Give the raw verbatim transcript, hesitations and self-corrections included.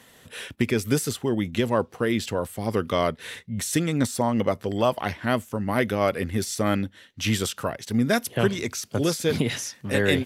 because this is where we give our praise to our Father God, singing a song about the love I have for my God and his Son, Jesus Christ. I mean, that's pretty yeah, explicit. That's, yes, very. And,